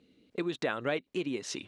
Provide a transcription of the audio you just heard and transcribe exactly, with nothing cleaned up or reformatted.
It was downright idiocy.